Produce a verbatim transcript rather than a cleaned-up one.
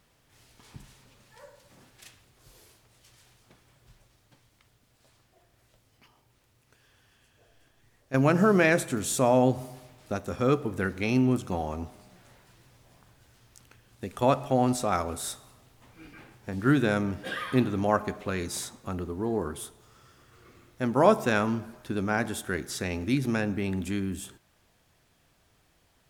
And when her masters saw that the hope of their gain was gone, they caught Paul and Silas and drew them into the marketplace under the rulers, and brought them to the magistrates, saying, "These men, being Jews,